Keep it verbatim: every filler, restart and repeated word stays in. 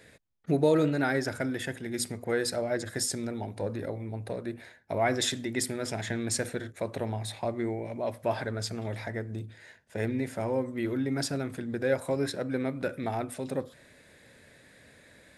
وبقوله ان انا عايز اخلي شكل جسمي كويس، او عايز اخس من المنطقه دي او المنطقه دي، او عايز اشد جسمي مثلا عشان مسافر فتره مع اصحابي وابقى في بحر مثلا والحاجات دي. فاهمني؟ فهو بيقول لي مثلا في البدايه خالص قبل ما ابدا مع الفتره